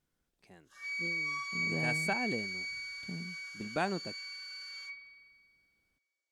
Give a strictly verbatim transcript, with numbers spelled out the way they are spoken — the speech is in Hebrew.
כן. היא כעסה עלינו. בלבלנו אותה.